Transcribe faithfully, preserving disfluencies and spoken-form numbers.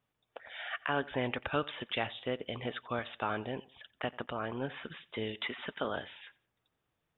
Alexander Pope suggested in his correspondence that the blindness was due to syphilis.